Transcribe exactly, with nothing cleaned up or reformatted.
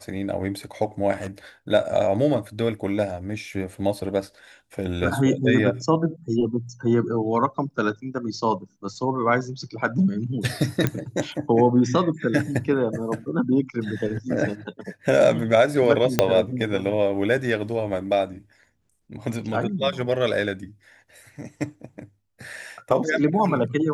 سنين او يمسك حكم واحد، لا عموما في الدول كلها مش في مصر بس، في لا، هي هي السعودية. بتصادف، هي بت هي هو رقم ثلاثين ده بيصادف، بس هو بيبقى عايز يمسك لحد ما يموت. هو بيصادف ثلاثين كده يعني، ربنا بيكرم ب ثلاثين سنة. بيبقى عايز مات من يورثها بعد ثلاثين كده، اللي سنة. هو ولادي ياخدوها من بعدي، ما تط- ما تطلعش ايوه. بره العيلة دي. طب او يا عم سلموها كل. ملكية